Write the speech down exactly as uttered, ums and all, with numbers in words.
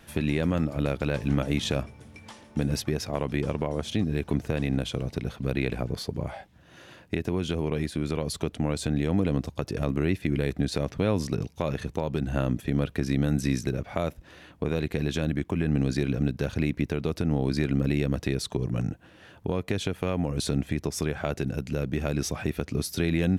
في اليمن على غلاء المعيشة. من إس بي إس عربي أربعة وعشرين إليكم ثاني النشرات الإخبارية لهذا الصباح. يتوجه رئيس وزراء سكوت موريسون اليوم إلى منطقة ألبري في ولاية نيو ساوث ويلز لإلقاء خطاب هام في مركز منزيز للأبحاث، وذلك إلى جانب كل من وزير الأمن الداخلي بيتر دوتن ووزير المالية ماتياس كورمان. وكشف موريسون في تصريحات أدلى بها لصحيفة الأستراليان